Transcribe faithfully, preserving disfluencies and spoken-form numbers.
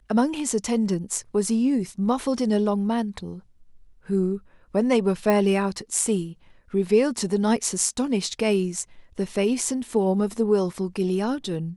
Among his attendants was a youth muffled in a long mantle, who, when they were fairly out at sea, revealed to the knight's astonished gaze the face and form of the wilful Guilliadun.